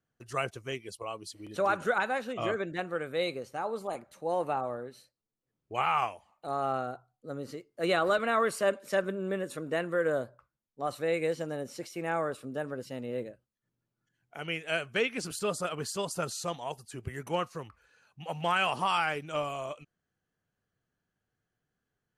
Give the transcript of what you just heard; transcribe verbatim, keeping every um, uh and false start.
the drive to Vegas, but obviously we didn't. So I've, I've actually uh, driven Denver to Vegas. That was like twelve hours. Wow. Uh, let me see. Uh, yeah, eleven hours, seven, seven minutes from Denver to Las Vegas, and then it's sixteen hours from Denver to San Diego. I mean, uh, Vegas is still, I mean, still has some altitude, but you're going from a mile high, uh,